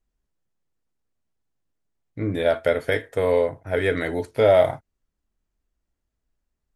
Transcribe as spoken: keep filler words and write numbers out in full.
Ya, perfecto, Javier, me gusta.